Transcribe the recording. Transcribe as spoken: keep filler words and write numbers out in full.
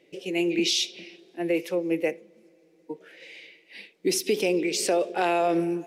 in English, and they told me that you speak English. So um,